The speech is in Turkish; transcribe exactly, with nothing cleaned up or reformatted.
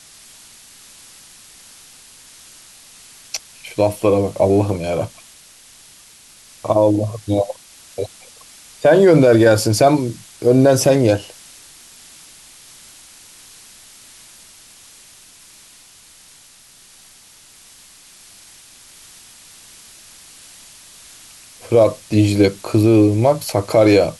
Şu laflara bak Allah'ım ya. Allah'ım ya. Sen gönder gelsin. Sen önden sen gel. Fırat, Dicle, Kızılırmak, Sakarya.